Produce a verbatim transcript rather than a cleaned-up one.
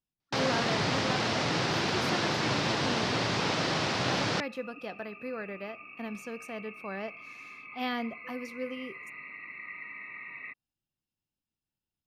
I love it, I love it. Thank you so much for joining me. I haven't read your book yet, but I pre-ordered it, and I'm so excited for it. And I was really